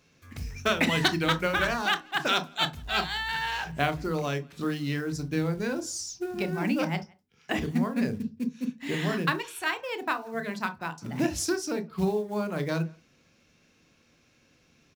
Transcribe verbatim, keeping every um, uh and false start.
I'm like, you don't know that. After like three years of doing this. Good morning, Ed. Good morning. Good morning. I'm excited about what we're going to talk about today. This is a cool one. I got